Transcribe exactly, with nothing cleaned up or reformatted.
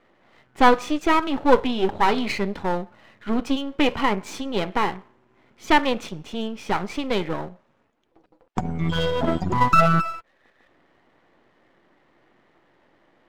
早期加密货币华裔神童如今被判七年半。下面请听详细内容。